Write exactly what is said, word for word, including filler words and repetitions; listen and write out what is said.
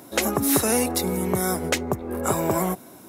I'm fake to you now. I want